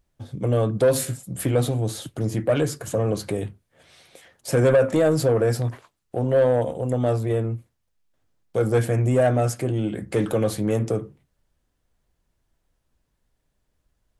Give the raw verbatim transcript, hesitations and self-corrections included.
Bueno, dos filósofos principales que fueron los que se debatían sobre eso. Uno, uno más bien, pues defendía más que el, que el conocimiento.